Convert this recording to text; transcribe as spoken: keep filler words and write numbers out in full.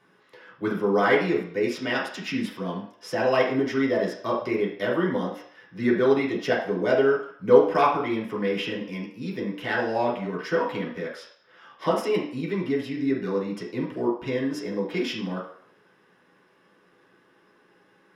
With a variety of base maps to choose from, satellite imagery that is updated every month, the ability to check the weather, know property information, and even catalog your trail cam pics, HuntStand even gives you the ability to import pins and location markers